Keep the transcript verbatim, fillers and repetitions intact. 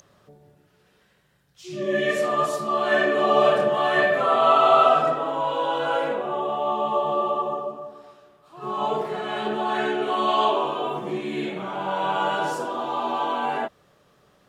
Jesus, my Lord, my God, my all, how can I love thee as I